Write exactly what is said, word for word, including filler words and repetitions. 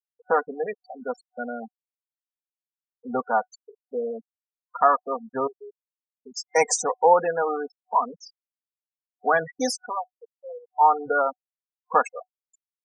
thirty minutes, I'm just gonna look at the character of Joseph, his extraordinary response when his character came under pressure.